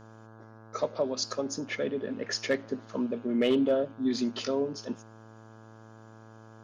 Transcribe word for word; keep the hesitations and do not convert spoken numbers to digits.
Copper was concentrated and extracted from the remainder using kilns and